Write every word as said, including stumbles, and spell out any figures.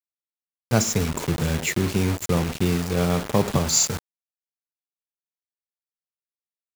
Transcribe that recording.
Nothing could deter him from his purpose.